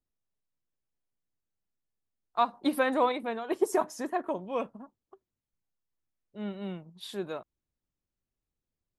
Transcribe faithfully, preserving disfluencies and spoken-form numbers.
哦，一分钟，一分钟，一小时太恐怖了。嗯嗯，是的。